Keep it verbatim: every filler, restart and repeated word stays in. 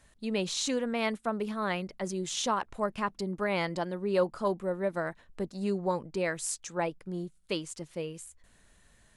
You may shoot a man from behind, as you shot poor Captain Brand on the Rio Cobra River, but you won't dare strike me face to face.